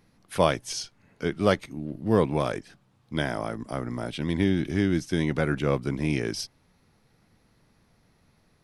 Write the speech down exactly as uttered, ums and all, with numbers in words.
fights, uh, like worldwide now, I, I would imagine. I mean, who who is doing a better job than he is?